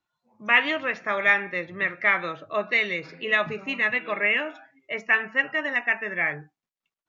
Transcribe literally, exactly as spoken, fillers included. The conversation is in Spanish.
Varios restaurantes, mercados, hoteles y la oficina de correos están cerca de la catedral.